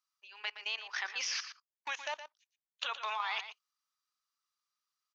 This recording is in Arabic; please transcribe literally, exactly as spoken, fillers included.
يوم اثنين وخميس وسبت كلوب معاه.